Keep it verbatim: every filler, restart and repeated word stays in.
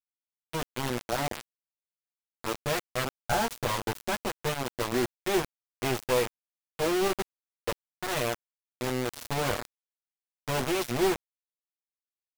These roots